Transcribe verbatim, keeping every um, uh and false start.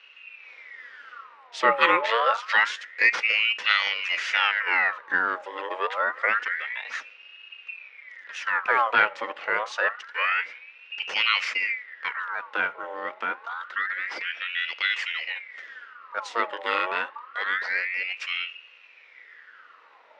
So it is just a small town just south of here, the individual continents. So going back to the concept of the classy, that we read that, we read that, that's like a game, I don't know what to